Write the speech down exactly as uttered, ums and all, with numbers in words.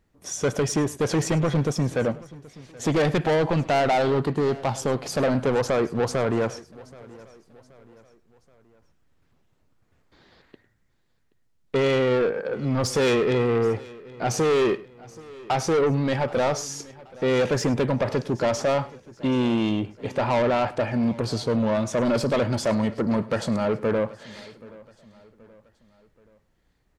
Estoy, si- te soy cien por ciento sincero. Si querés te puedo contar algo que te pasó que solamente vos, sab- vos sabrías. Eh, no sé, eh, hace, hace un mes atrás eh, recién te compraste tu casa y estás ahora estás en el proceso de mudanza. Bueno, eso tal vez no sea muy, muy personal, pero